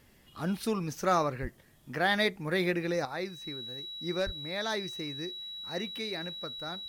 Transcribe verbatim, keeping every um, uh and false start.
அன்சுல் மிஸ்ரா அவர்கள் கிரானைட் முறைகேடுகளை ஆய்வு செய்வதை இவர் மேலாய்வு செய்து அறிக்கை அனுப்பத்தான்